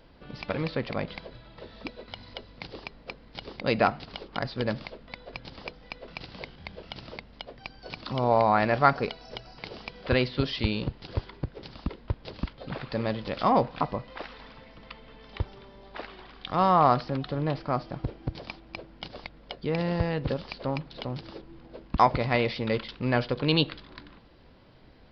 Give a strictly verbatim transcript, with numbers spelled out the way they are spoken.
Mi se pare mișto ceva aici. Băi, da. Hai să vedem. Oh, enervant că trei sus și nu putem merge. Oh, apă. Ah, se întâlnesc astea. Yeah, dirt, stone, stone. Ok, hai ieșim de aici. Nu ne ajută cu nimic.